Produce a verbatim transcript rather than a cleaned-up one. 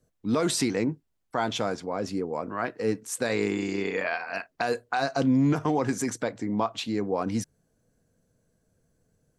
low ceiling franchise-wise year one, right? It's they uh, uh, uh, no one is expecting much year one. He's